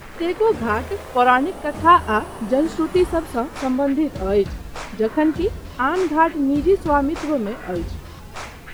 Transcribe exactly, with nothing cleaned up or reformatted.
तेगो घाट पौराणिक कथा आ जनश्रुति सबसँ संबंधित अछि, जखन कि आन घाट निजी स्वामित्व में अछि।